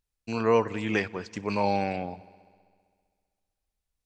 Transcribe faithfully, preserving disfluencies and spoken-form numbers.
un olor horrible después, tipo no,